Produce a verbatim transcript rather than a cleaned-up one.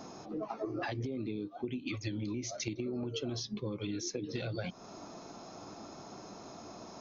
Hagendewe kuri ibyo Minisitiri w'Umuco na Siporo yasabye abahinzi